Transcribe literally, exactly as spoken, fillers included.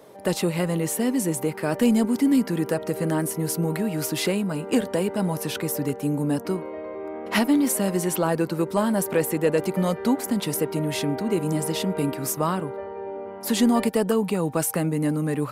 Tačiau Heavenly Services dėka tai nebūtinai turi tapti finansiniu smūgiu jūsų šeimai ir taip emociškai sudėtingų metų. Heavenly Services laidotuvių planas prasideda tik nuo tūkstančio septynių šimtų devyniasdešimt penkių svarų. Sužinokite daugiau paskambinę numeriu